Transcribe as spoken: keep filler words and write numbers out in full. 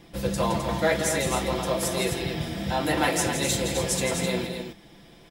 For Tom, great to see him up on top stiff. Um, that makes an additional points champion.